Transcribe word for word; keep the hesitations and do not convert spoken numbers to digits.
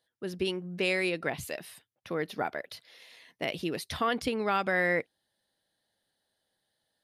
was being very aggressive towards Robert, that he was taunting Robert.